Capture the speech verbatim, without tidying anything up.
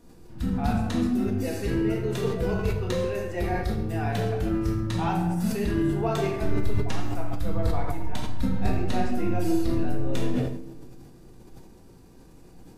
आज दोस्तों ऐसे में दोस्तों बहुत ही खूबसूरत जगह घूमने आया था। आज से सुबह देखा दोस्तों पाँच सात अक्टूबर बाकी था, अभी जस्ट देखा दोस्तों मेरा